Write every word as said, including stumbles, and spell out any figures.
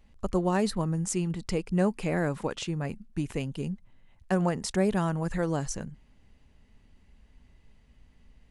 But the wise woman seemed to take no care of what she might be thinking, and went straight on with her lesson.